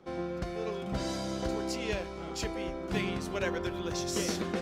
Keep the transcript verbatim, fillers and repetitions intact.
little tortilla chippy thingies, whatever, they're delicious. Yeah.